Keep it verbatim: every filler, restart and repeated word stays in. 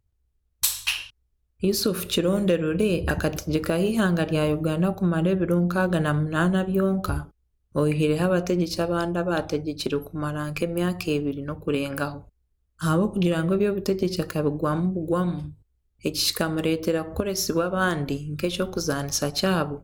Yusuf Kironde Lule akategeka ihanga lya Uganda kumara ebiro nkaaga na munaana byonka oihireho abategetsi abandi abategekire kumara nk'emyaka ebiri n'okurengaho ahabo kugira ngu ebyobutegetsi akabigwamu bugwamu eki kikamureetera kukoresibwa abandi nk'ekyokuzaanisa kyabo